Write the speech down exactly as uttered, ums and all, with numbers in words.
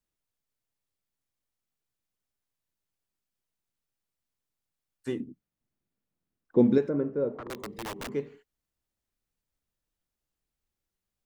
Sí, completamente de acuerdo contigo, porque